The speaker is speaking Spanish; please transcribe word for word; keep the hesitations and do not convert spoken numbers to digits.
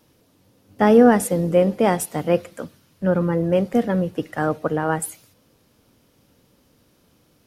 Tallo ascendente hasta recto, normalmente ramificado por la base.